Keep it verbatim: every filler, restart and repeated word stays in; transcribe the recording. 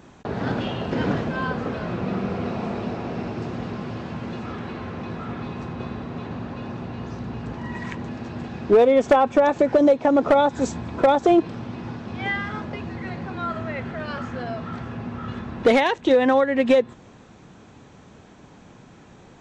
You ready to stop traffic when they come across this crossing? Yeah, I don't think they're going to come all the way across though. They have to in order to get